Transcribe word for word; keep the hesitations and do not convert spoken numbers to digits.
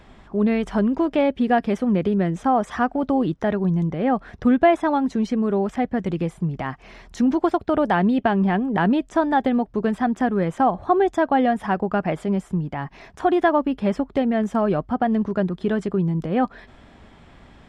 오늘 전국에 비가 계속 내리면서 사고도 잇따르고 있는데요. 돌발 상황 중심으로 살펴드리겠습니다. 중부고속도로 남이 방향 남이천 나들목 부근 삼 차로에서 화물차 관련 사고가 발생했습니다. 처리 작업이 계속되면서 여파받는 구간도 길어지고 있는데요.